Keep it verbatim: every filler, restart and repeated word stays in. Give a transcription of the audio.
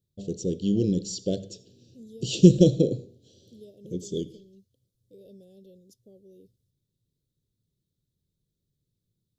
It's like you wouldn't expect, yeah. you know. Yeah, it's like. Can imagine it's probably